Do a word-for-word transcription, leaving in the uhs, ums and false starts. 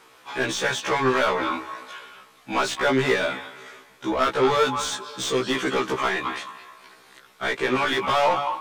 ancestral realm must come here to utter words so difficult to find. I can only bow